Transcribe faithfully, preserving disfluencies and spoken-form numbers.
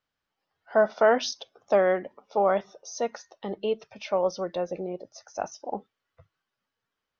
Her first, third, fourth, sixth, and eighth patrols were designated successful.